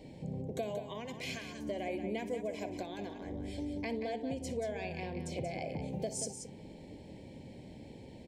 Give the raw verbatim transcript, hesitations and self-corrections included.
go on a path that I never would have gone on and led me to where I am today. The